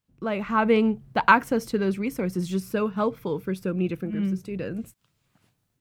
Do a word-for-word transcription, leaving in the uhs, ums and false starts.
like having the access to those resources is just so helpful for so many different groups mm. of students.